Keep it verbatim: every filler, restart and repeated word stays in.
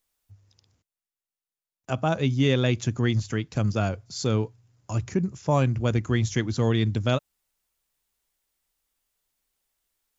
about a year later, Green Street comes out. So I couldn't find whether Green Street was already in development.